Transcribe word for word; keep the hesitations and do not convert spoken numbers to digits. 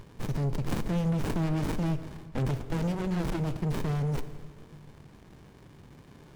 taken extremely seriously, and if anyone has any concerns,